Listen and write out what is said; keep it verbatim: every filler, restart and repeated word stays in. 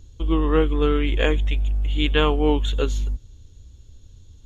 No longer regularly acting, he now works as